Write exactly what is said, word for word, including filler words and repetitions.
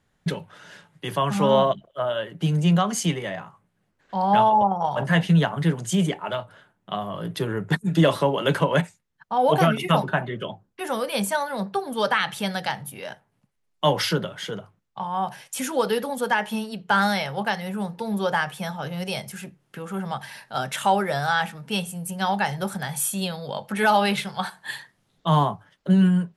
比方说哦呃变形金刚系列呀，然后环哦太平洋这种机甲的，呃，就是比较合我的口味。哦，我我不知道你看不感觉这种看这种。这种有点像那种动作大片的感觉。哦，是的，是的。哦，其实我对动作大片一般哎，我感觉这种动作大片好像有点就是，比如说什么呃超人啊，什么变形金刚，我感觉都很难吸引我，不知道为什么。啊，嗯，